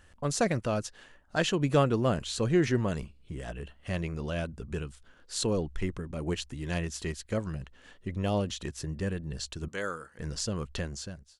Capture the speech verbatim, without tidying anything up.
On second thoughts, I shall be gone to lunch, so here's your money," he added, handing the lad the bit of soiled paper by which the United States government acknowledged its indebtedness to the bearer in the sum of ten cents.